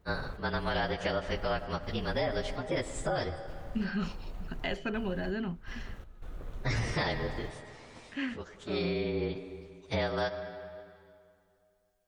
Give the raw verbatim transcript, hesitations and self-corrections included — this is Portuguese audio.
Ah, uma namorada que ela foi falar com uma prima dela, eu te contei essa história? Não, essa namorada não. Ai, meu Deus. Porque ela